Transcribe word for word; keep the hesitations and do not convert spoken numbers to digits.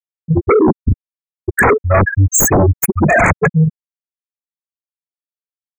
Could not seem to happen.